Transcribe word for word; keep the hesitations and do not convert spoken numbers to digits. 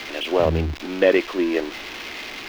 as well. I mean, medically and